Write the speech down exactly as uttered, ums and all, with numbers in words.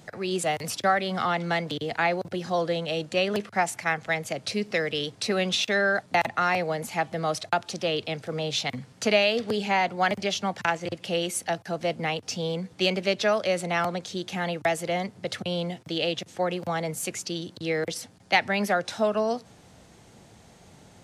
reason, starting on Monday, I will be holding a daily press conference at two thirty to ensure that Iowans have the most up-to-date information. Today, we had one additional positive case of COVID nineteen. The individual is an Allamakee County resident between the age of forty-one and sixty years. That brings our total